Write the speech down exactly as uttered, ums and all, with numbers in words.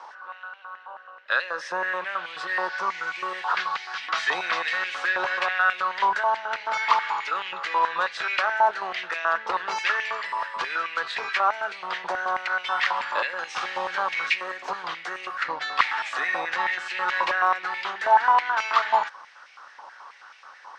ऐसे न मुझे तुम देखो, सीने से लगा लूंगा तुमको, मैं चुरा लूंगा तुमसे, दिल में छुपा लूंगा। ऐसे न मुझे तुम देखो, सीने से लगा लूंगा।